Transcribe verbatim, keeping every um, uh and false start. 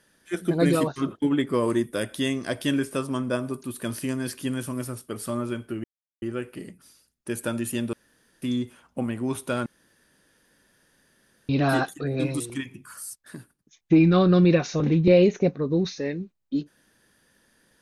es tu Tengo yo principal público ahorita? ¿A quién, a quién le estás mandando tus canciones? ¿Quiénes son esas personas en tu vida que te están diciendo sí o me gustan? ¿Qui- Mira, ¿Quiénes son tus eh, críticos? sí, no, no, mira, son D Js que producen y